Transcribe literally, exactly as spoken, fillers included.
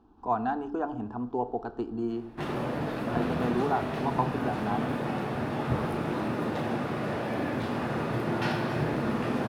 ก่อนหน้านี้ก็ยังเห็นทำตัวปกติดีใครจะไปรู้ล่ะว่าเขาเป็นแบบนั้น